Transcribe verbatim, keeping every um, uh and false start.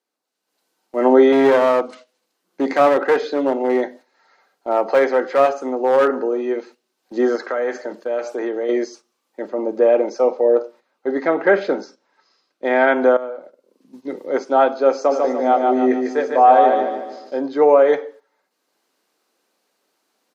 When we uh, become a Christian, when we uh, place our trust in the Lord and believe Jesus Christ, confess that He raised Him from the dead and so forth, we become Christians. And uh, it's not just something, something that we sit by and enjoy.